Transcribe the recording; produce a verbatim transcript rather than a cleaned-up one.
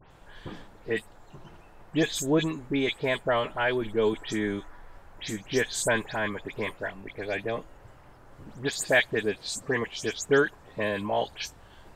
It just wouldn't be a campground I would go to to just spend time at the campground, because I don't, just the fact that it's pretty much just dirt and mulch,